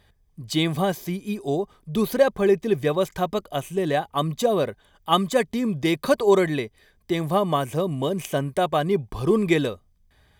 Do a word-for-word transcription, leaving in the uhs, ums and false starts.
जेव्हा सी.ई.ओ. दुसऱ्या फळीतील व्यवस्थापक असलेल्या आमच्यावर आमच्या टीमदेखत ओरडले तेव्हा माझं मन संतापानी भरून गेलं.